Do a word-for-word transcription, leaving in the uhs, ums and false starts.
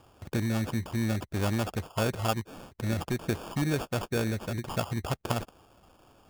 den wir uns in Finnland besonders gefreut haben, denn es gibt jetzt vieles, was wir letztendlich auch im Podcast